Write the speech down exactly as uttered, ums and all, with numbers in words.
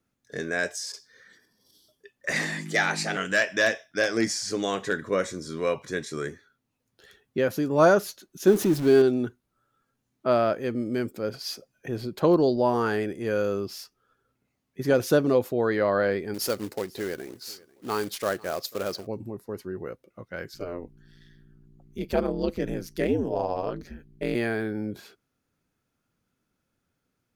And that's, gosh, I don't know, that, that, that leads to some long-term questions as well, potentially. Yeah. See, the last, since he's been uh, in Memphis, his total line is, he's got a seven oh four E R A and seven point two innings, nine strikeouts, but has a one point four three whip. Okay. So you kind of look at his game log and